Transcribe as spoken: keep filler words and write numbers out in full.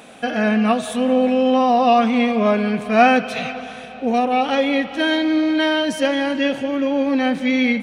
نصر الله والفتح ورأيت الناس يدخلون في